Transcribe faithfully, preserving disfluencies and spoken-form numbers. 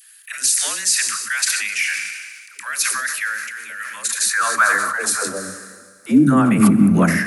In the slowness and procrastination, the parts of our character that are most assailed by their criticism need not make you blush.